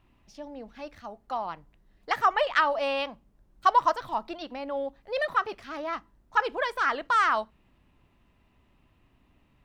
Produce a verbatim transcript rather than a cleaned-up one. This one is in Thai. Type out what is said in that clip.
เชี่ยวมิวให้เขาก่อนแล้วเขาไม่เอาเองเขาบอกเขาจะขอกินอีกเมนูนี่มันความผิดใครอะความผิดผู้โดยสารหรือเปล่า